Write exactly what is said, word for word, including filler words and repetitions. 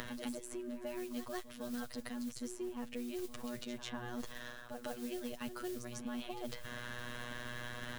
and it seemed very neglectful not to come to see after you, poor dear child, but, but really I couldn't raise my head.